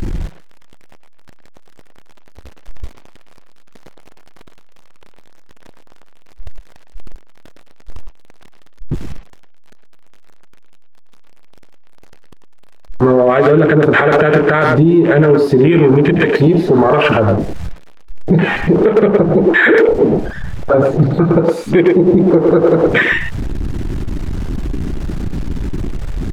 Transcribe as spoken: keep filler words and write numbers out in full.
عايز اقول لك انا في الحاله بتاعت التعب دي انا والسرير وميت التكييف وما اعرفش حاجه. بس بس